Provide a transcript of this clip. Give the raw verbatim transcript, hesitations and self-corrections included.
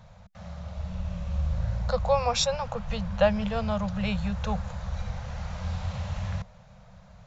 какую машину купить до миллиона рублей youtube